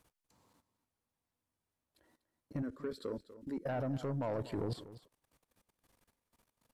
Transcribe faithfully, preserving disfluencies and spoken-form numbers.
In a crystal, the atoms or molecules